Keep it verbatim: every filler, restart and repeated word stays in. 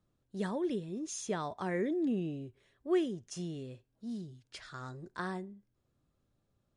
遥怜小儿女，未解忆长安。